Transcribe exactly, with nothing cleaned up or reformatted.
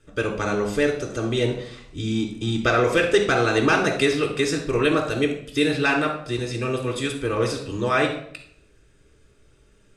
pero para la oferta también, y, y para la oferta y para la demanda, que es lo que es el problema también. Tienes lana, tienes dinero en los bolsillos, pero a veces pues no hay